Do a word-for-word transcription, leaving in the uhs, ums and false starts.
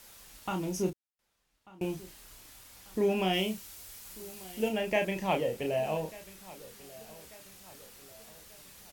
อ่านหนังสือรู้ไหมเรื่องนั้นกลายเป็นข่าวใหญ่ไปแล้ว